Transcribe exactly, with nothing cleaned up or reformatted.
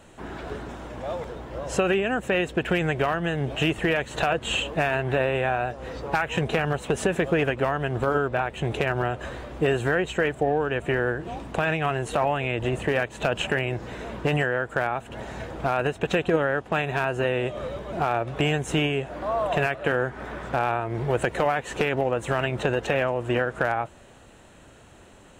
So the interface between the Garmin G three X Touch and a uh, action camera, specifically the Garmin Verb action camera, is very straightforward if you're planning on installing a G three X touchscreen in your aircraft. Uh, this particular airplane has a uh, B N C connector um, with a coax cable that's running to the tail of the aircraft.